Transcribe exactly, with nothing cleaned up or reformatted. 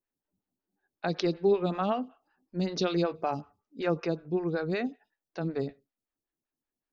A qui et vulga mal, menja-li el pa, i al que et vulga bé, també.